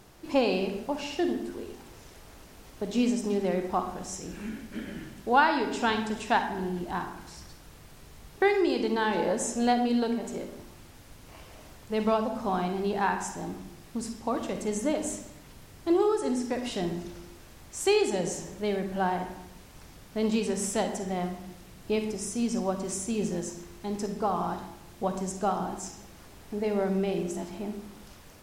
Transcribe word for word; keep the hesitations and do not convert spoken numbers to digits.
pay or shouldn't we? But Jesus knew their hypocrisy. Why are you trying to trap me, he asked. Bring me a denarius and let me look at it. They brought the coin, and he asked them, whose portrait is this? And whose inscription? Caesar's, they replied. Then Jesus said to them, give to Caesar what is Caesar's, and to God what is God's. And they were amazed at him.